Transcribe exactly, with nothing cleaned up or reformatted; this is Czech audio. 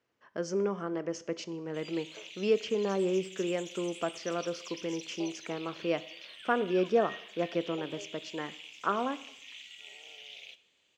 s mnoha nebezpečnými lidmi. Většina jejich klientů patřila do skupiny čínské mafie. Fan věděla, jak je to nebezpečné, ale